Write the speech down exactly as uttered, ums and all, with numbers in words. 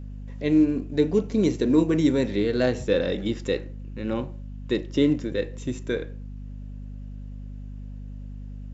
and the good thing is that nobody even realised that I give that you know that chain to that sister